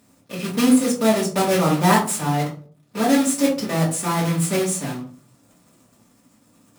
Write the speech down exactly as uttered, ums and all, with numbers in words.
If he thinks his bread is buttered on that side, let him stick to that side and say so.